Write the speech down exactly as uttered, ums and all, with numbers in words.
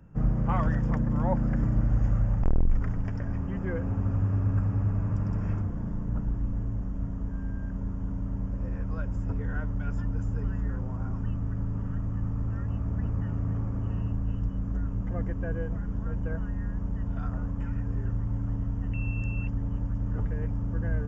Oh, we're gonna fucking roll. You do it. And let's see here. I've messed with this thing for a while. Come on, get that in right there. Okay, we're gonna